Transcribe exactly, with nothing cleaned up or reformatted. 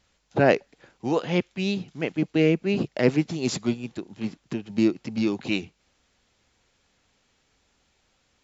right? Work happy, make people happy, everything is going to be to be to be okay.